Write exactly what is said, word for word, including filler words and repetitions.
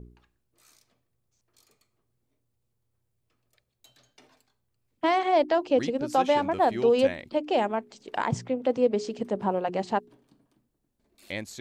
হ্যাঁ হ্যাঁ, এটাও খেয়েছি, কিন্তু তবে Reposition আমার the না fuel দইয়ের tank থেকে আমার আইসক্রিমটা দিয়ে বেশি খেতে ভালো লাগে আর স্বাদ and